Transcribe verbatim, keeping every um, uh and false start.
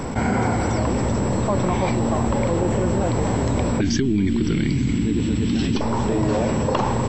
Deve ser o único também.